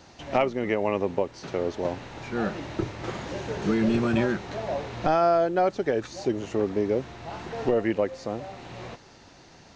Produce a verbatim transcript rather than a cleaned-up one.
I was going to get one of the books too as well. Sure. Do your name on here? Uh, no, it's okay. It's signature would be good. Wherever you'd like to sign.